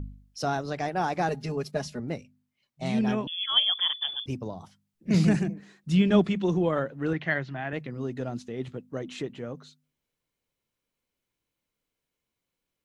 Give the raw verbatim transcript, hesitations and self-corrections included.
So I was like, I know I got to do what's best for me. And you know, I'm people off. Do you know people who are really charismatic and really good on stage, but write shit jokes?